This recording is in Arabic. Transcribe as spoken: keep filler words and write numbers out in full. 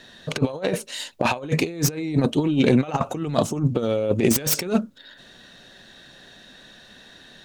تبقى واقف وحواليك ايه زي ما تقول الملعب كله مقفول ب- بإزاز كده.